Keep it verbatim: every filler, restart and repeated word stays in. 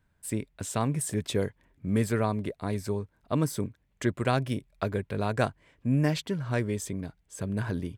ꯁꯤ ꯑꯁꯥꯝꯒꯤ ꯁꯤꯜꯆꯔ, ꯃꯤꯖꯣꯔꯥꯝꯒꯤ ꯑꯥꯏꯖꯣꯜ ꯑꯃꯁꯨꯡ ꯇ꯭ꯔꯤꯄꯨꯔꯥꯒꯤ ꯑꯒꯔꯇꯂꯥꯒ ꯅꯦꯁꯅꯦꯜ ꯍꯥꯏꯋꯦꯁꯤꯡꯅ ꯁꯝꯅꯍꯜꯂꯤ꯫